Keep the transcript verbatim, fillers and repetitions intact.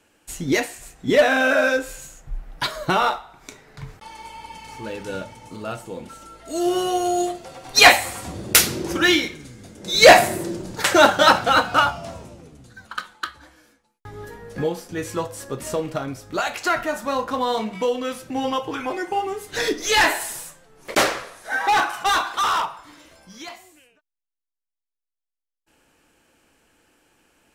Yes! Yes! Haha! Play the last ones. Ooh! Yes! Three! Yes! Mostly slots, but sometimes blackjack as well. Come on! Bonus! Monopoly money bonus! Yes! Yes!